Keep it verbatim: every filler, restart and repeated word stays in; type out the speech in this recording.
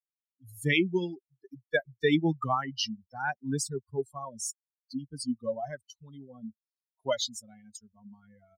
they will that they will guide you. That listener profile is deep as you go. I have twenty-one questions that I answered on my uh,